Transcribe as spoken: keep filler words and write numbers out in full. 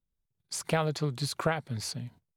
skeletal discrepancy.